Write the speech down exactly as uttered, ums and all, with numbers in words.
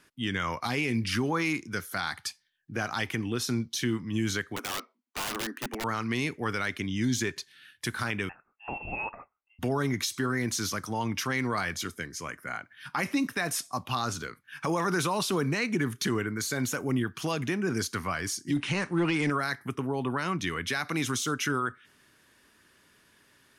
You know, I enjoy the fact that I can listen to music without bothering people around me, or that I can use it to kind of boring experiences like long train rides or things like that. I think that's a positive. However, there's also a negative to it in the sense that when you're plugged into this device, you can't really interact with the world around you. A Japanese researcher